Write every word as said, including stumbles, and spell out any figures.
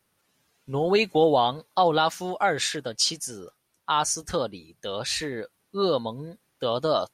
挪威国王奥拉夫二世的妻子阿斯特里德是厄蒙德的